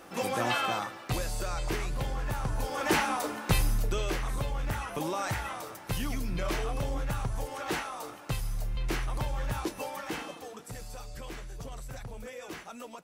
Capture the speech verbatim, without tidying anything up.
But don't stop. Westside B. Going out, going out. Thugs. I'm going out for life. You, you know. I'm going out, going out. I'm going out, going out. I'm on the tip top color, trying to stack my mail. I know my